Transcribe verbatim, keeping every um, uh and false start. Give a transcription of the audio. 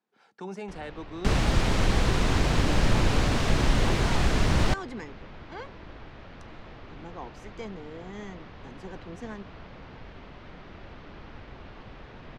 동생 잘 보고 싸우지 말고, 응? 엄마가 없을 때는 연서가 동생한테